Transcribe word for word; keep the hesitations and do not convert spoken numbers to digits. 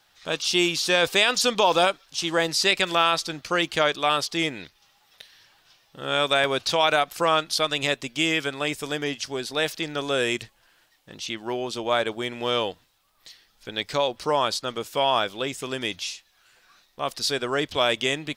But she's uh, found some bother. She ran second last and Precoat last in. Well, they were tight up front. Something had to give, and Lethal Image was left in the lead. And she roars away to win well. For Nicole Price, number five, Lethal Image. Love to see the replay again.